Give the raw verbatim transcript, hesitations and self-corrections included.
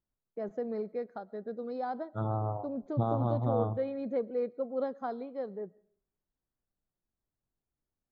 कैसे मिलके खाते थे, तुम्हें याद है? हाँ तुम तो हाँ तुम हाँ तो छोड़ते हाँ। ही नहीं थे, प्लेट को पूरा खाली कर देते।